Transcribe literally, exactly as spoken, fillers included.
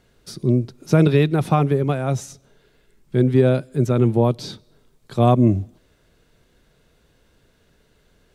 Und sein Reden erfahren wir immer erst, wenn wir in seinem Wort graben.